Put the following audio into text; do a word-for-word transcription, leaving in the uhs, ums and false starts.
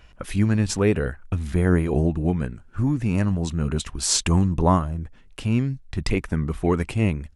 A few minutes later, a very old woman, who the animals noticed was stone blind, came to take them before the king.